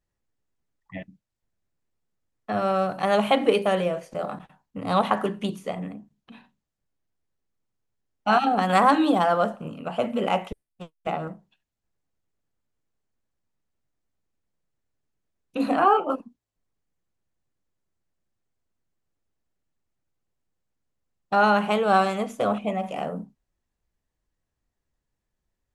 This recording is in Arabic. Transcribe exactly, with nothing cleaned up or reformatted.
آه انا بحب ايطاليا بصراحه، انا اروح اكل بيتزا هناك. اه انا همي على بطني، بحب الاكل أوي. اه اه حلوه، انا نفسي اروح هناك قوي.